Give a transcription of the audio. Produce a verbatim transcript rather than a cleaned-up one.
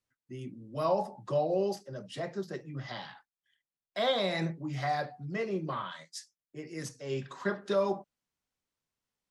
the wealth goals and objectives that you have. And we have mini mines. It is a crypto